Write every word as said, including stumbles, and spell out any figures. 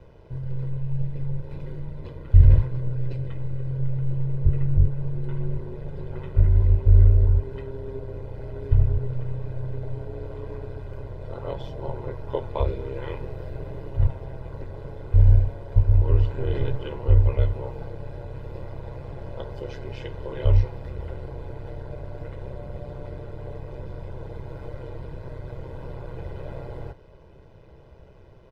Kasvamme kopalleen. Później jedziemy w lewo. Tak coś mi się kojarzy.